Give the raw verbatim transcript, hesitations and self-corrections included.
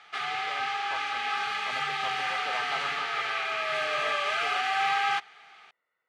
অনেকে